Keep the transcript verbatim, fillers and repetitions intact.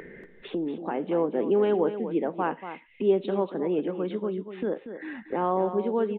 挺怀旧的，因为我自己的话，毕业之后可能也就回去过一次，然后回去过一